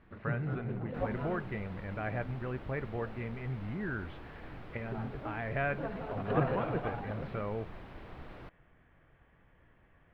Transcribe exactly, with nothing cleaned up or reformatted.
friends, and we played a board game, and I hadn't really played a board game in years, and I had a lot of fun with it, and so